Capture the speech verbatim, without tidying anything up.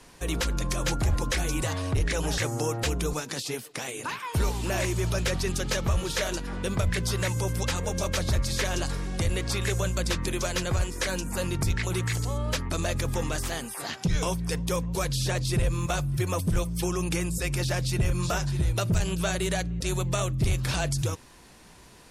Ripota bukepo kaida Eka musha board moto waka chef kaira Flop na ibe banga chenso chaba mushala Bemba pechi na mpofu abo papa shatishala Kene chile one bache turibana van sansa Niti muri pa microphone basansa Off the top watch shachiremba Fima flop fulu ngenseke shachiremba Bapand vari rati we bout take hard stock